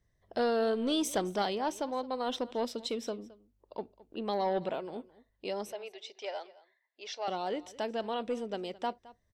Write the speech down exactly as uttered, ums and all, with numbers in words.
E, nisam, da, ja sam odmah našla posao čim sam imala obranu i onda sam idući tjedan išla radit, tako da moram priznati da mi je ta